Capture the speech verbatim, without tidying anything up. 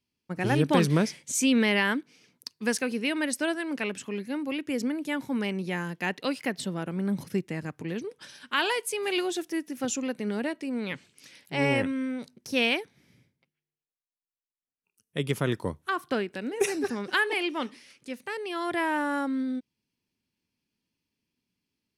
Μα καλά, για λοιπόν, σήμερα, βασικά όχι δύο μέρες τώρα δεν είμαι καλά ψυχολογικά, είμαι πολύ πιεσμένη και αγχωμένη για κάτι. Όχι κάτι σοβαρό, μην αγχωθείτε αγαπουλές μου. Αλλά έτσι είμαι λίγο σε αυτή τη φασούλα την ωραία, την μια. Yeah. Ε, και... Εγκεφαλικό. Αυτό ήταν, ναι, δεν θυμάμαι. Α, ναι, λοιπόν. Και φτάνει η ώρα...